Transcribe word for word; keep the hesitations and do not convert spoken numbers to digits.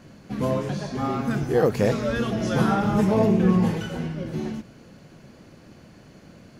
You're okay.